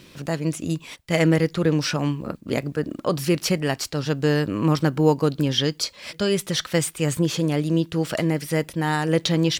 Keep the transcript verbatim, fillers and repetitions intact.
prawda? Więc i te emerytury muszą jakby odzwierciedlać to, żeby można było godnie żyć. To jest też kwestia zniesienia limitów N F Z na leczenie